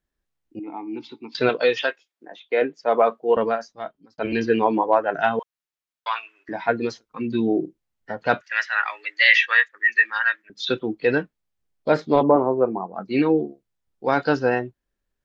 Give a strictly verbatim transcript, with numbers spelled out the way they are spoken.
نبقى بنبسط نفسنا بأي شكل من الأشكال، سواء بقى كورة بقى، سواء مثلا ننزل نقعد مع بعض على القهوة. طبعا لو حد مثلا عنده كبت مثلا أو متضايق شوية فبينزل معانا بنبسطه وكده، بس بنقعد بقى نهزر مع بعضينا و... وهكذا يعني.